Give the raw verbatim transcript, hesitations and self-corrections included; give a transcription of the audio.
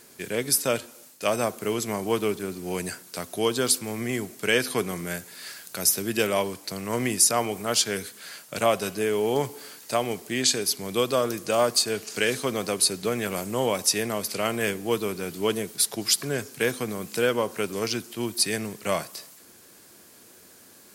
registar, tada preuzima vodovod i odvodnja. Također smo mi u prethodnome, kad ste vidjeli autonomiji samog našeg rada d o o, tamo piše, smo dodali da će prethodno, da bi se donijela nova cijena od strane vodovoda i odvodnje skupštine, prethodno treba predložiti tu cijenu rada.